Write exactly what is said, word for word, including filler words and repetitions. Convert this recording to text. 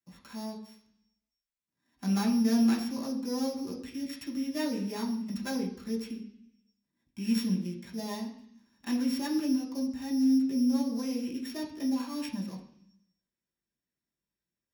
of curves. Among them I saw a girl who appeared to be very young and very pretty, decently clad, and resembling her companions in no way except in the harshness of